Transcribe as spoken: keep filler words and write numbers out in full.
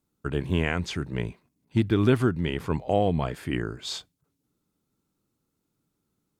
and he answered me. He delivered me from all my fears.